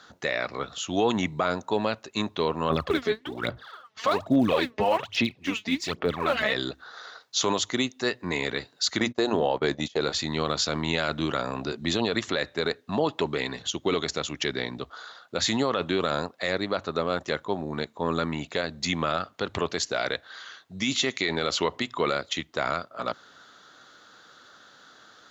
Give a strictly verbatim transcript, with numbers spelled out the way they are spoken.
ter su ogni bancomat intorno alla prefettura. Fanculo ai porci, giustizia per Rahel. Sono scritte nere, scritte nuove, dice la signora Samia Durand. Bisogna riflettere molto bene su quello che sta succedendo. La signora Durand è arrivata davanti al comune con l'amica Dima per protestare. Dice che nella sua piccola città, alla